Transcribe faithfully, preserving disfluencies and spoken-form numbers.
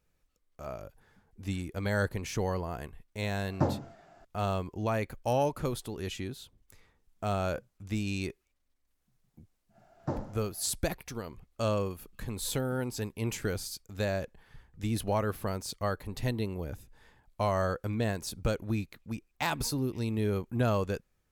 uh, the American shoreline. And um, like all coastal issues, uh, the the spectrum of concerns and interests that these waterfronts are contending with are immense, but we we absolutely knew know that